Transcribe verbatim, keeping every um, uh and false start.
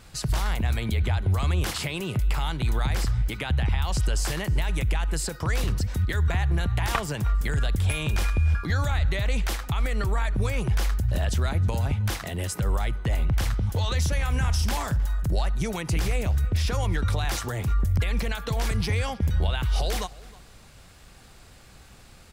It's fine. I mean, you got Rummy and Cheney and Condi Rice. You got the House, the Senate, now you got the Supremes. You're batting a thousand. You're the king. Well, you're right, Daddy. I'm in the right wing. That's right, boy, and it's the right thing. Well, they say I'm not smart. What? You went to Yale. Show them your class ring. Then can I throw them in jail? Well, now hold up.